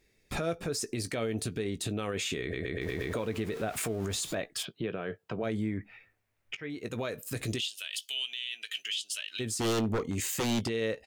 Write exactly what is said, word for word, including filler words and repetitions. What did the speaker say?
purpose is going to be to nourish you. You've got to give it that full respect. You know, the way you treat it, the way the conditions that it's born in, the conditions that it lives in, what you feed it,